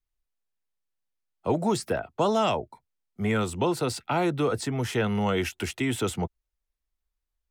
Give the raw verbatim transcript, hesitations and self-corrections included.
Auguste, palauk! Mijos balsas aidu atsimušė nuo ištuštėjusios mokyklos.